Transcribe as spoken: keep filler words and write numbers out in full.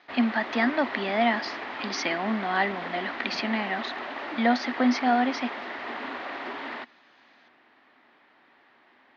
Empateando Piedras, el segundo álbum de Los Prisioneros, los secuenciadores